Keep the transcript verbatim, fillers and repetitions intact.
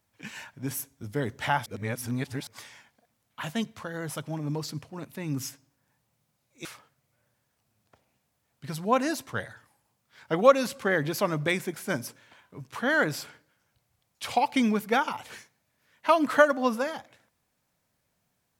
This is very passive. I think prayer is like one of the most important things. Because what is prayer? Like, what is prayer, just on a basic sense? Prayer is talking with God. How incredible is that?